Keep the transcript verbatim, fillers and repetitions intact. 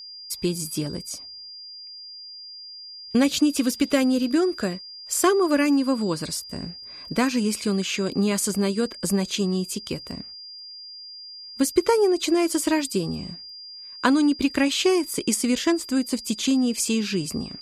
успеть сделать. Начните воспитание ребенка с самого раннего возраста, даже если он еще не осознает значение этикета. Воспитание начинается с рождения. Оно не прекращается и совершенствуется в течение всей жизни.